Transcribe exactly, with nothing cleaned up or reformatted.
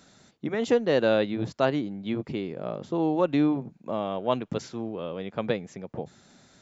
You mentioned that uh, you studied in U K uh, so what do you uh, want to pursue uh, when you come back in Singapore